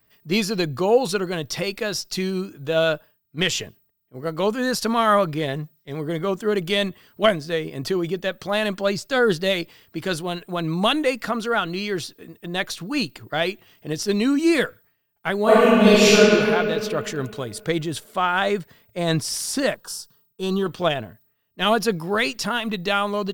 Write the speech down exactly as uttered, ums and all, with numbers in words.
These are the goals that are going to take us to the mission. And we're going to go through this tomorrow again, and we're going to go through it again Wednesday until we get that plan in place Thursday, because when, when Monday comes around, New Year's next week, right, and it's the new year, I want you to make sure you have that structure in place. Pages five and six in your planner. Now, it's a great time to download the